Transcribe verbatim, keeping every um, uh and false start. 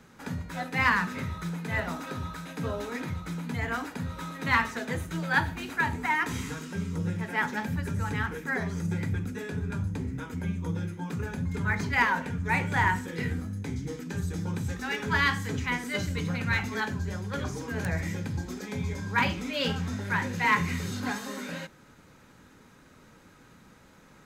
and back, middle, forward, middle, and back. So this is the left knee front and back, because that left foot's going out first. March it out, right, left. So in class, the transition between right and left will be a little smoother. Right knee, front, back.